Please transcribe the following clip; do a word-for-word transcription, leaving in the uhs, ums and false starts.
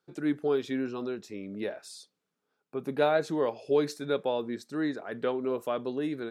three-point shooters on their team, yes. But the guys who are hoisting up all these threes, I don't know if I believe in it.